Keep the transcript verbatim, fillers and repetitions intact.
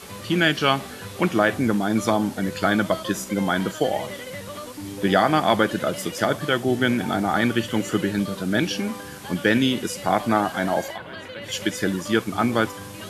Teenager und leiten gemeinsam eine kleine Baptistengemeinde vor Ort. Juliana arbeitet als Sozialpädagogin in einer Einrichtung für behinderte Menschen und Benny ist Partner einer auf Arbeitsrecht spezialisierten Anwaltskanzlei